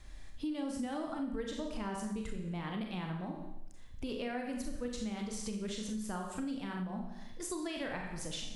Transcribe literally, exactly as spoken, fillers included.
He knows no unbridgeable chasm between man and animal. The arrogance with which man distinguishes himself from the animal is the later acquisition.